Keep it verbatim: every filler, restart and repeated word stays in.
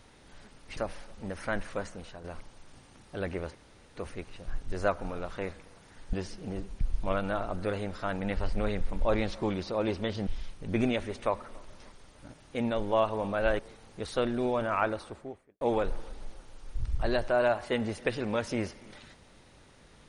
Stuff in the front first, inshallah. Allah give us tawfiq, inshallah. Jazakumullah khair. This in Maulana Abdul Rahim Khan, many of us know him from Orient School. He used to always mention at the beginning of his talk, Inna Allah wa malaik yusalluna ala sufuf awwal. Allah Ta'ala sends His special mercies